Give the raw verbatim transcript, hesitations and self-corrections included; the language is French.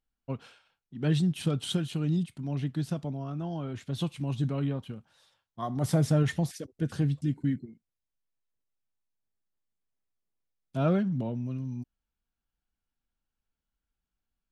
Oh, imagine, tu sois tout seul sur une île, tu peux manger que ça pendant un an. Euh, je suis pas sûr que tu manges des burgers, tu vois. Ah, moi, ça, ça, je pense que ça me pèterait vite les couilles, quoi. Ah ouais? Bon, moi,